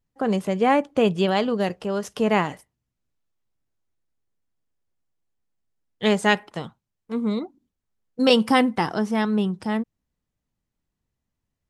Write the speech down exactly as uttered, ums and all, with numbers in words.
con esa llave te lleva al lugar que vos querás. Exacto. Ujú. Me encanta, o sea, me encanta.